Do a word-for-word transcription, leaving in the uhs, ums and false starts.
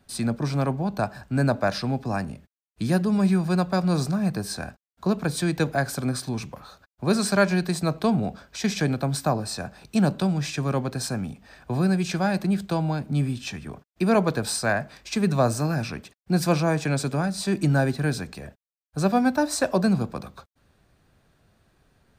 І напружена робота не на першому плані. Я думаю, ви напевно знаєте це, коли працюєте в екстрених службах. Ви зосереджуєтесь на тому, що щойно там сталося, і на тому, що ви робите самі. Ви не відчуваєте ні втоми, ні відчаю. І ви робите все, що від вас залежить, незважаючи на ситуацію і навіть ризики. Запам'ятався один випадок.